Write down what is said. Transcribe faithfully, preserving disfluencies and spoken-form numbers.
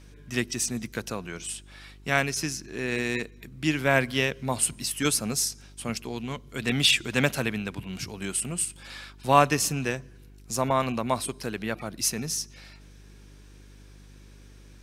dilekçesini dikkate alıyoruz. Yani siz e, bir vergiye mahsup istiyorsanız sonuçta onu ödemiş, ödeme talebinde bulunmuş oluyorsunuz. Vadesinde, zamanında mahsup talebi yapar iseniz